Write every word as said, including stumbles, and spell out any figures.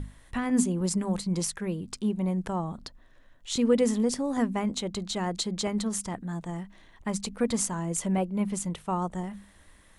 Pansy was not indiscreet, even in thought. She would as little have ventured to judge her gentle stepmother as to criticize her magnificent father.